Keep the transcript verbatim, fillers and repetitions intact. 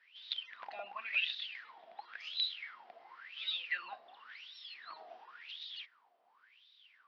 काम पनि गरेको